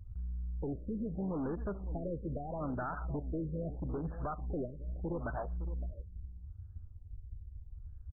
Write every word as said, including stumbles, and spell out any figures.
ou uso de muletas para ajudar a andar depois de um acidente vascular cerebral.